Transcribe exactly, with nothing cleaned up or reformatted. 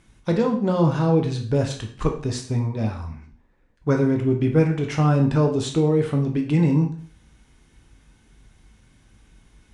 I don't know how it is best to put this thing down, whether it would be better to try and tell the story from the beginning